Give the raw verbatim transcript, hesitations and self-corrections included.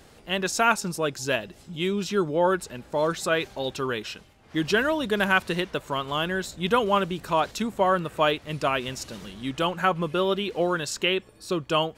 And assassins like Zed, use your wards and Farsight alteration. You're generally going to have to hit the frontliners. You don't want to be caught too far in the fight and die instantly. You don't have mobility or an escape, so don't